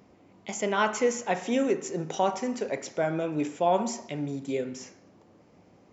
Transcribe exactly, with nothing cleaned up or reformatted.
As an artist I feel it's important to experiment with forms and mediums